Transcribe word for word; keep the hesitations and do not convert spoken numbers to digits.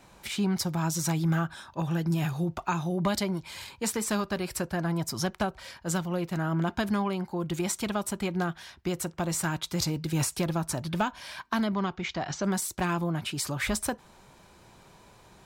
vším, co vás zajímá ohledně hub a houbaření. Jestli se ho tedy chcete na něco zeptat, zavolejte nám na pevnou linku dvě dva jedna pět pět čtyři dvě dva dva anebo napište es em es zprávu na číslo šest set